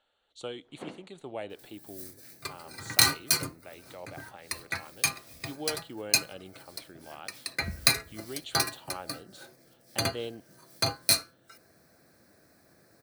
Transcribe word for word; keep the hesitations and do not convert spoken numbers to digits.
So if you think of the way that people um, save and they go about planning their retirement, you work, you earn an income through life, you reach retirement, and then